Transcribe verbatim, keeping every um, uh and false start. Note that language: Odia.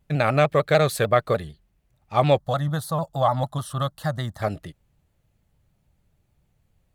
ନାନା ପ୍ରକାର ସେବା କରି, ଆମ ପରିବେଶ ଓ ଆମକୁ ସୁରକ୍ଷା ଦେଇଥାନ୍ତି ।